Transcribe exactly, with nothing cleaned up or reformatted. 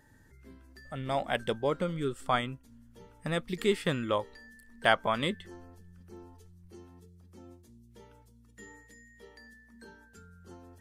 And now at the bottom you'll find an application lock. Tap on it.